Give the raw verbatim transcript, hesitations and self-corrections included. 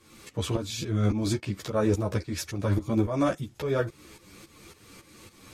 posłuchać muzyki, która jest na takich sprzętach wykonywana i to jak